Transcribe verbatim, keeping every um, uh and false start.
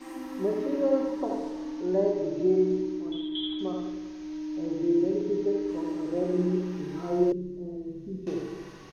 Material stocks lagged gains on benchmarks as they benefited from a rally in iron and nickel.